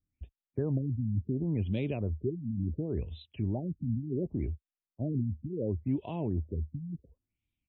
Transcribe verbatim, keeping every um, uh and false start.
Fair margin seating is made out of good materials to last and be with you. And in Zero, you always get